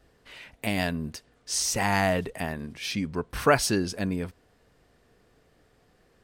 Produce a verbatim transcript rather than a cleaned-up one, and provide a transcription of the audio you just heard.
and sad, and she represses any of